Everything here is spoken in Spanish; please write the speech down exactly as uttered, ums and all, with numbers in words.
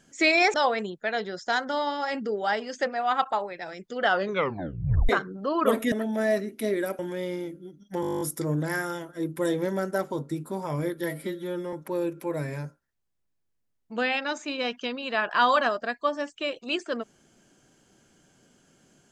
Sí, no, vení, pero yo estando en Dubái y usted me baja para Buenaventura, venga, tan duro. Porque no me va a decir que mira, no me mostró nada. Y por ahí me manda foticos a ver, ya que yo no puedo ir por allá. Bueno, sí, hay que mirar. Ahora, otra cosa es que, listo, no